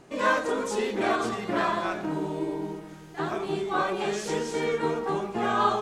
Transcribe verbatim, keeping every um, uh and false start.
那种奇妙奇妙感悟，当你跨越世事如同飘